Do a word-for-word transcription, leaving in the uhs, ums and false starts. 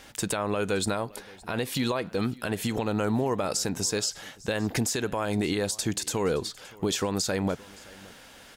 to download those now. And if you like them, and if you want to know more about synthesis, then consider buying the E S two tutorials, which are on the same web.